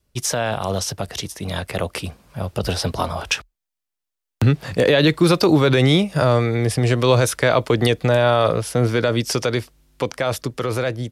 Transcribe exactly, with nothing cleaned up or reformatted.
ale zase pak říct i nějaké roky, jo, protože jsem plánovač. Já děkuji za to uvedení. Myslím, že bylo hezké a podnětné a jsem zvědavý, co tady v podcastu prozradí